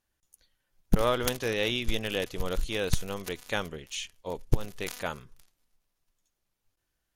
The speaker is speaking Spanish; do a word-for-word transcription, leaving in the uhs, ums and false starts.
Probablemente de ahí viene la etimología de su nombre Cambridge o Puente Cam.